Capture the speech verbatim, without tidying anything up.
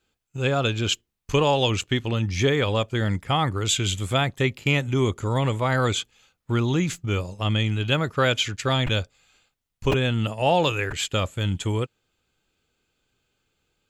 they ought to just put all those people in jail up there in Congress, is the fact they can't do a coronavirus relief bill. I mean, the Democrats are trying to put in all of their stuff into it.